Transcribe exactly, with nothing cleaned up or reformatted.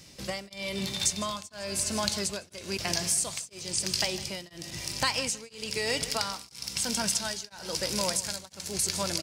them in, tomatoes, tomatoes work with it really, and a sausage and some bacon, and that is really good, but sometimes tires you out a little bit more. It's kind of like a false economy.